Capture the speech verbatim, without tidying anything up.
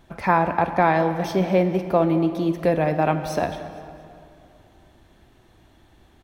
car ar gael, felly hen ddigon i ni gyd gyrraedd ar amser.